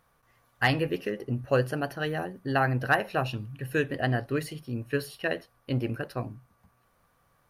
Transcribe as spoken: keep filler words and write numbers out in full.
Eingewickelt in Polstermaterial lagen drei Flaschen, gefüllt mit einer durchsichtigen Flüssigkeit, in dem Karton.